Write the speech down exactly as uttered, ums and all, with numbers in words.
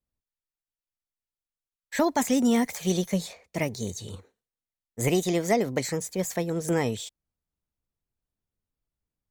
Шел последний акт великой трагедии. Зрители в зале в большинстве своем знающие